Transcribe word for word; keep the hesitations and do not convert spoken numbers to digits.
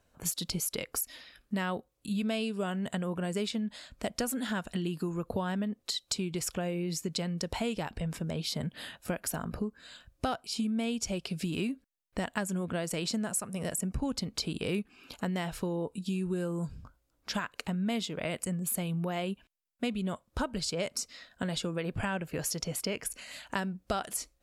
the statistics. Now, you may run an organisation that doesn't have a legal requirement to disclose the gender pay gap information, for example, but you may take a view that as an organisation, that's something that's important to you, and therefore you will track and measure it in the same way. Maybe not publish it unless you're really proud of your statistics, um, but